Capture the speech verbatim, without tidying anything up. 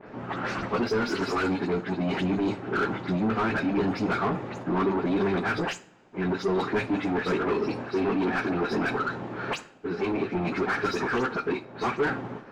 What this does is this allows you to go to the U B, or to unify dot U B N T dot com, log in with a username and password, and this will connect you to your site remotely, so you don't even have to do this in network. This is handy if you need to access a controller to update software,